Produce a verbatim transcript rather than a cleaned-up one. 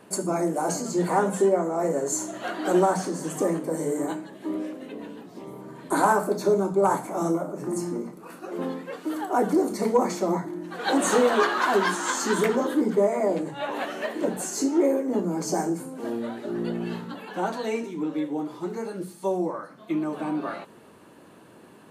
It's my lashes, you can't see her eyes. The lashes is down to here. Half a ton of black all over it. I'd love to wash her and see her. I, she's a lovely girl, but she's ruining herself. That lady will be one hundred and four in November.